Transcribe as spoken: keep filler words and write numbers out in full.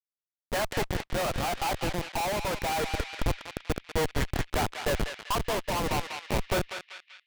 That's what we've done. I, I believe all of our guys